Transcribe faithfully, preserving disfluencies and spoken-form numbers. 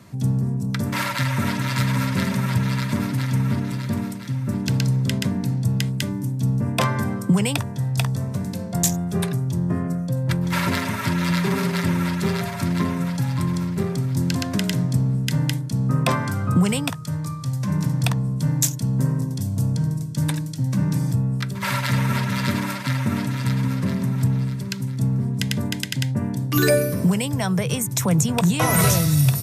Winning. Winning. Winning number is twenty-one. You win.